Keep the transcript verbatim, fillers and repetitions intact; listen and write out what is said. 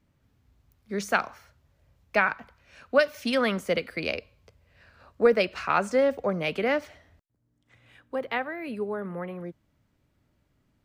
Yourself. God. What feelings did it create? Were they positive or negative? Whatever your morning routine